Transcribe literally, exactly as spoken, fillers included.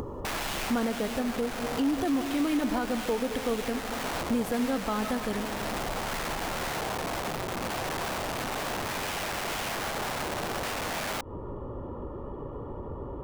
మన గతంలో ఇంత ముఖ్యమైన భాగం పోగొట్టుకోవటం నిజంగా బాధాకరం.